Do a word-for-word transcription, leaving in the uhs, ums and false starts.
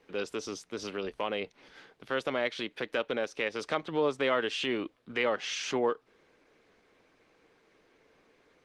this. This is this is really funny. The first time I actually picked up an S K S, as comfortable as they are to shoot, they are short.